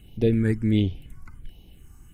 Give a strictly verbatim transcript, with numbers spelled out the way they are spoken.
They make me